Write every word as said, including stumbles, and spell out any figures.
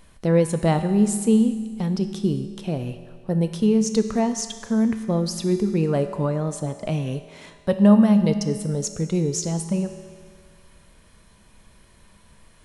There is a battery C and a key K. When the key is depressed, current flows through the relay coils at A, but no magnetism is produced as they